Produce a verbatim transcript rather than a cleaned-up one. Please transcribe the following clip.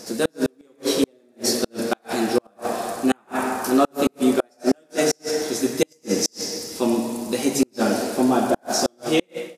So those are the real key elements for the backhand drive. Now, another thing for you guys to notice is the distance from the hitting zone, from my back. So here,